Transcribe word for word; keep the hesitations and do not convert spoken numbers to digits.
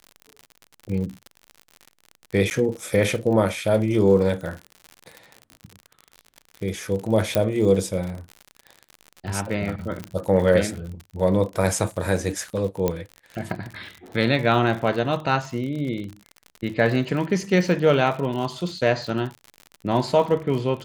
Hum, Fecha, o- fecha com uma chave de ouro, né, cara? Fechou com uma chave de ouro essa, Ah, essa, bem, essa conversa, bem, velho. Vou anotar essa frase aí que você colocou, velho. bem legal, né? Pode anotar, sim, e, e que a gente nunca esqueça de olhar para o nosso sucesso, né? Não só para o que os outros